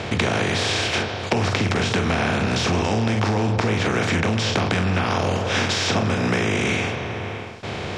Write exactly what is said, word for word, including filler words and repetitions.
Geist, Oathkeeper's demands will only grow greater if you don't stop him now. Summon me.